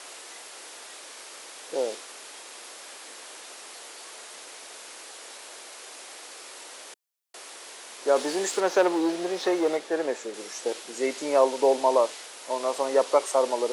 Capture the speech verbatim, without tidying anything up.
Tuh. Ya bizim işte mesela bu İzmir'in şey yemekleri meşhurdur işte. Zeytinyağlı dolmalar, ondan sonra yaprak sarmaları.